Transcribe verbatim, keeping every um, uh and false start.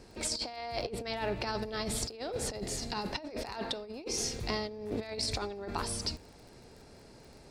This chair is made out of galvanised steel, so it's uh, perfect for outdoor use and very strong and robust.